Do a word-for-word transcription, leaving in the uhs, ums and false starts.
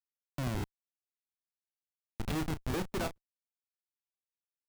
Jesus lifted up